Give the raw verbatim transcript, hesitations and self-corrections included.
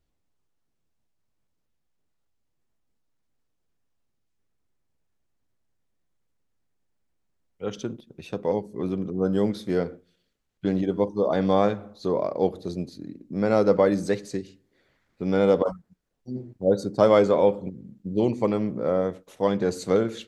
Ja, stimmt. Ich habe auch, also mit unseren Jungs, wir spielen jede Woche einmal. So auch, da sind Männer dabei, die sind sechzig. Da sind Männer dabei. Weißt du, teilweise auch ein Sohn von einem äh, Freund, der ist zwölf,